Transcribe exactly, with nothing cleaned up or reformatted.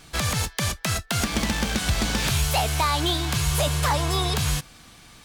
絶対に絶対に